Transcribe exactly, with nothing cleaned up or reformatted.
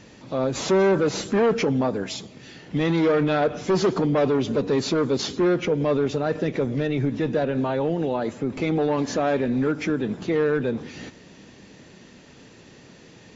uh, serve as spiritual mothers. Many are not physical mothers, but they serve as spiritual mothers, and I think of many who did that in my own life, who came alongside and nurtured and cared and